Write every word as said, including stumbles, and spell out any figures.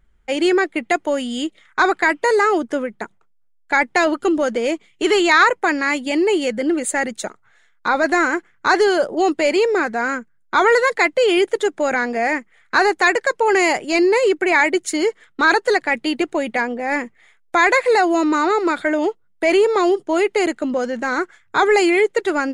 தைரியமா கிட்ட போய் அவ கட்டெல்லாம் ஊத்து விட்டான். கட்டை அவுக்கும் போதே இதை யார் பண்ணா என்ன ஏதுன்னு விசாரிச்சான். அவதான், அது உன் பெரியம்மா தான், அவளைதான் கட்டி இழுத்துட்டு போறாங்க, அதை தடுக்க போன என்ன இப்படி அடிச்சு மரத்துல கட்டிட்டு போயிட்டாங்க. படகுல உன் மாமா மகளும் பெரியம்மாவும் போயிட்டு இருக்கும் போதுதான் அவளை இழுத்துட்டு வந்தாங்க.